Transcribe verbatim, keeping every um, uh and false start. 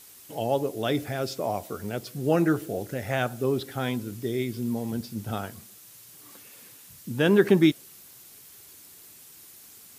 all that life has to offer. And that's wonderful to have those kinds of days and moments in time. Then there can be